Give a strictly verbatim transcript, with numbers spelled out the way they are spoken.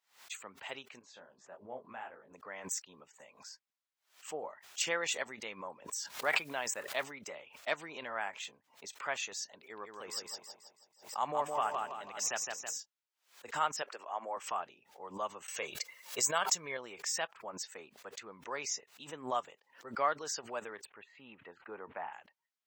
from petty concerns that won't matter in the grand scheme of things. Four, cherish everyday moments. Recognize that every day, every interaction is precious and irreplaceable. Amor fati and acceptance. The concept of amor fati, or love of fate, is not to merely accept one's fate, but to embrace it, even love it, regardless of whether it's perceived as good or bad.